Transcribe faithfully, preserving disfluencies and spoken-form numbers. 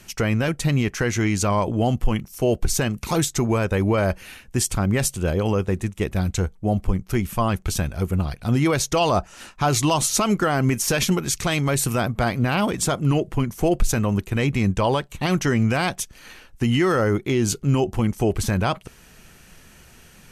strain, though. ten-year Treasuries are one point four percent, close to where they were this time yesterday, although they did get down to one point three five percent overnight. And the U S dollar has lost some ground mid-session, but it's claimed most of that back now. It's up zero point four percent on the Canadian dollar. Countering that, the euro is zero point four percent up.